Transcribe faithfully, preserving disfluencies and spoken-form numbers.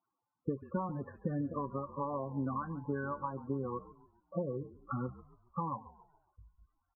to some extent over all non-zero ideals A of all.